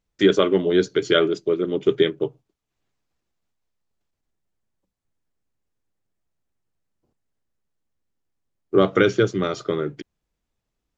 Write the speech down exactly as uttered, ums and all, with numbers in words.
sí es algo muy especial después de mucho tiempo. Lo aprecias más con el tiempo.